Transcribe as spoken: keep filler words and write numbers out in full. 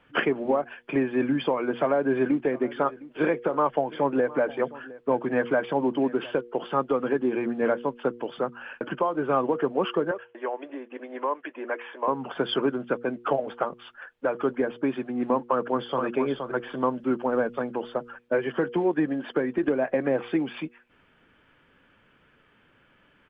prévoit que les élus sont, le salaire des élus est indexant directement en fonction de l'inflation. Donc, une inflation d'autour de sept pour cent donnerait des rémunérations de sept pour cent. La plupart des endroits que moi je connais, ils ont mis des, des minimums puis des maximums pour s'assurer d'une certaine constance. Dans le cas de Gaspé, c'est minimum un virgule soixante-quinze, maximum deux virgule vingt-cinq pour cent. Euh, j'ai fait le tour des municipalités de la M R C aussi.